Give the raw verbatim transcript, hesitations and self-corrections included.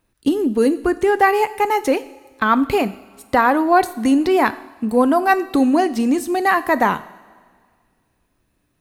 ᱤᱧ ᱵᱟᱹᱧ ᱯᱟᱹᱛᱭᱟᱹᱣ ᱫᱟᱲᱮᱭᱟᱜ ᱠᱟᱱᱟ ᱡᱮ ᱟᱢ ᱴᱷᱮᱱ ᱥᱴᱟᱨ ᱳᱣᱟᱨᱥ ᱫᱤᱱ ᱨᱮᱭᱟᱜ ᱜᱚᱱᱚᱝᱟᱱ ᱛᱩᱢᱟᱹᱞ ᱡᱤᱱᱤᱥ ᱢᱮᱱᱟᱜ ᱟᱠᱟᱫᱟ ᱾